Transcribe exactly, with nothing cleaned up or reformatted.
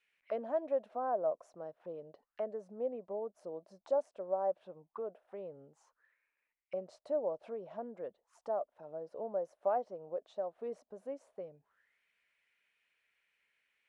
An hundred firelocks, my friend, and as many broadswords just arrived from good friends, and two or three hundred stout fellows almost fighting which shall first possess them.